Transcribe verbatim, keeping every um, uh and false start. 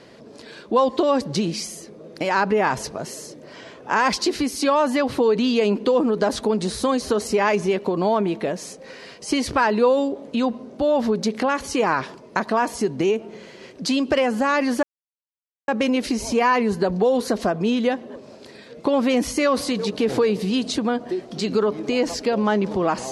O autor diz, abre aspas, a artificiosa euforia em torno das condições sociais e econômicas se espalhou e o povo de classe A a classe D, de empresários a beneficiários da Bolsa Família, convenceu-se de que foi vítima de grotesca manipulação.